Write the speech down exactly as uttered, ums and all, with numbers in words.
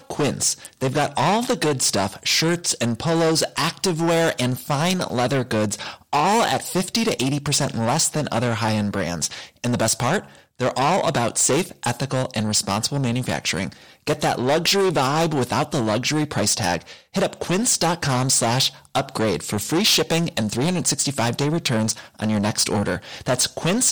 Quince. They've got all the good stuff, shirts and polos, activewear, and fine leather goods, all at fifty to eighty percent less than other high-end brands. And the best part? They're all about safe, ethical, and responsible manufacturing. Get that luxury vibe without the luxury price tag. Hit up quince.com slash upgrade for free shipping and three sixty-five day returns on your next order. That's quince.com